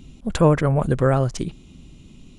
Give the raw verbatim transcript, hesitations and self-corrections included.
or tawdry and white liberality.